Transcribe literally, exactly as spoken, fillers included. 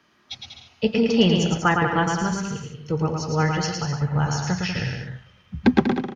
It contains a fiberglass muskie, the world's largest fiberglass structure.